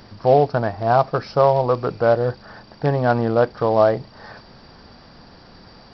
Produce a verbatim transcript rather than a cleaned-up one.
volt and a half or so, a little bit better, depending on the electrolyte.